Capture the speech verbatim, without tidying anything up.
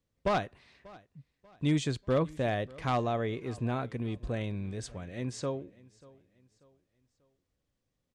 But news just broke that Kyle Lowry is not going to be playing this one. And so